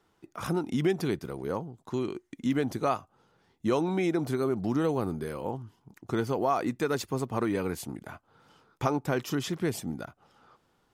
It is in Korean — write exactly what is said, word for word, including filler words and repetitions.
하는 이벤트가 있더라고요. 그 이벤트가 영미 이름 들어가면 무료라고 하는데요. 그래서 와 이때다 싶어서 바로 예약을 했습니다. 방탈출 실패했습니다.